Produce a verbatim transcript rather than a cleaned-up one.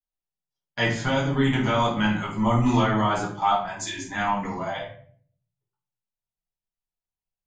A further redevelopment of modern low-rise apartments is now underway.